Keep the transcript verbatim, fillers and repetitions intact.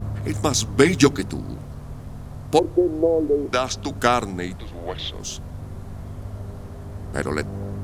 es más bello que tú. ¿Por qué no le das tu carne y tus huesos? Pero le